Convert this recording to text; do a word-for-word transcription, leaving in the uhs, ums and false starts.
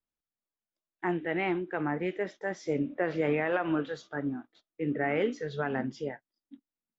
Entenem que Madrid està sent deslleial amb molts espanyols, entre ells els valencians.